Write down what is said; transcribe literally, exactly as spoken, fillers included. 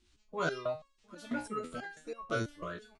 Well, as a matter of fact, they are both right.